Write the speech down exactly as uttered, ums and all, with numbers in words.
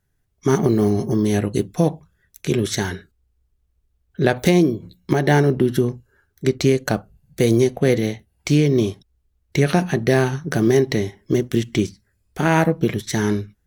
ma onongo omyero gipok ki lucan. Lapeny ma dano ducu gitye ka penye kwede tye ni, tika ada gamente me British paro pi lucan